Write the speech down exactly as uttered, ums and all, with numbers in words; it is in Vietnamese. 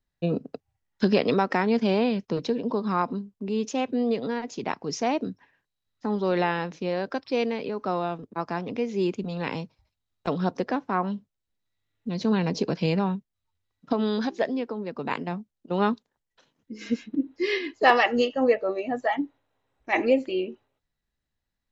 Thực hiện những báo cáo như thế, tổ chức những cuộc họp, ghi chép những ờ, chỉ đạo của sếp, xong rồi là phía cấp trên ờ, yêu cầu ờ, báo cáo những cái gì thì mình lại tổng hợp từ các phòng. Nói chung là nó chỉ có thế thôi, không hấp dẫn như công việc của bạn đâu, đúng không? Sao bạn nghĩ công việc của mình hấp dẫn? Bạn biết gì?